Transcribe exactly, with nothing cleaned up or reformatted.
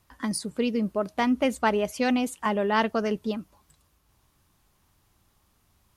han sufrido importantes variaciones a lo largo del tiempo.